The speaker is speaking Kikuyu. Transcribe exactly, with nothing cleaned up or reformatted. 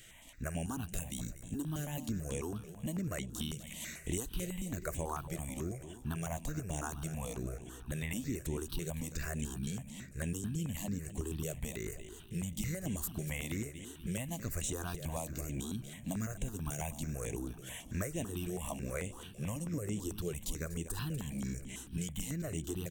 namo maratathi nĩ marangi mwerũ na nĩ maingĩ. Rĩa kerĩ rĩna kaba wa mbirũirũ na maratathi ma rangi mwerũ na nĩ rĩigĩtwo rĩkĩgamĩte hanini na nĩ inini hanini kũrĩ rĩa mbere. Ningĩ hena mabuku merĩ mena kaba cia rangi wa ngirini na maratathi ma rangi mwerũ maiganĩrĩirwo hamwe no rĩmwe rĩigĩtwo rĩkĩgamĩte hanini. Ningĩ hena rĩngĩ